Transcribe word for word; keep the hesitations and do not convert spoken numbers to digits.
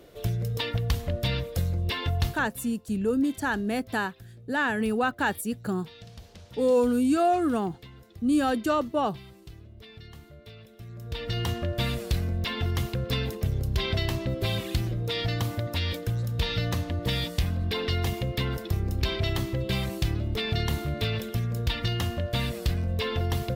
wákàtí kìlómítà mẹ́ta láàrin wákàtí kan. Oòrùn yóò ràn ní Ọjọ́bọ̀.